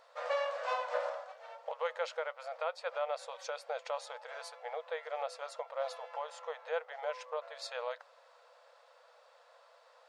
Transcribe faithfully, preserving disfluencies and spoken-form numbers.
Odbojkaška reprezentacija danas od šesnaest časova i trideset minuta igra na svetskom prvenstvu u Poljskoj derbi meč protiv Selekta.